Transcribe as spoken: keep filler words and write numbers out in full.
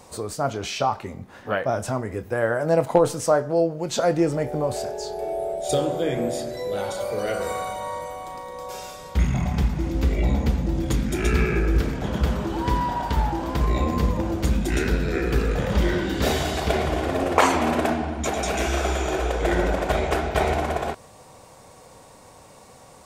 So it's not just shocking right. by the time we get there. And then, of course, it's like, well, which ideas make the most sense? Some things last forever.